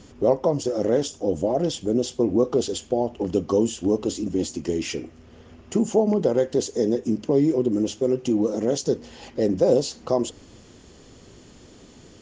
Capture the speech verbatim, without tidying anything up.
welcomes the arrest of various municipal workers as part of the ghost workers investigation. Two former directors and an employee of the municipality were arrested, and this comes